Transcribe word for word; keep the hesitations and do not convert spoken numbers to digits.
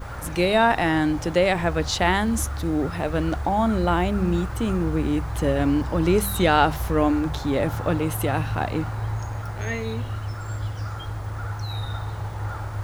It's Gea, and today I have a chance to have an online meeting with um, Olesya from Kiev. Olesya, hi. Hi.